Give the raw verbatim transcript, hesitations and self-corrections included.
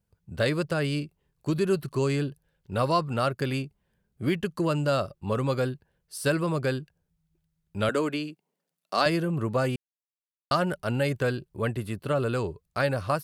దైవతాయి, కుదిరుధ్ కోయిల్, నవాబ్ నార్కలి, వీட்டுக்கு வந்த మరుమగల్, సెల్వ మగల్, నడోడి, ఆయిరం రూబాయి, జాన్ అన్నయితల్ వంటి చిత్రాలలో ఆయన హాస్య